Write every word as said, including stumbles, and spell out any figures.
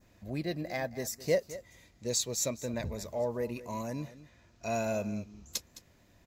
We didn't add this kit. This was something that was already on um,